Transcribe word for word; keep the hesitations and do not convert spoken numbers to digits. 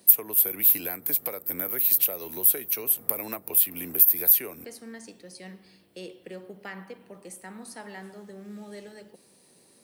Solo ser vigilantes para tener registrados los hechos para una posible investigación. Es una situación eh, preocupante porque estamos hablando de un modelo de